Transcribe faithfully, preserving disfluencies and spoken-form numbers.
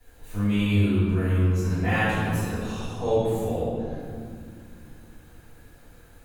For me, who brings an imaginative, hopeful,